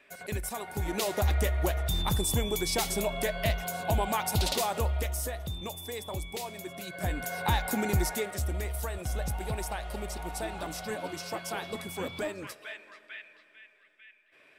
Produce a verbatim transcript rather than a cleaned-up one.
In the talent pool, you know that I get wet. I can swim with the sharks and not get et. On my marks, I just go, I don't get set. Not faced, I was born in the deep end. I ain't coming in this game just to make friends. Let's be honest, I ain't coming to pretend. I'm straight on these tracks, I ain't looking for a bend.